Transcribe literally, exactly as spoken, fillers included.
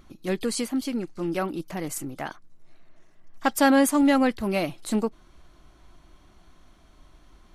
열두 시 삼십육 분경 이탈했습니다. 합참은 성명을 통해 중국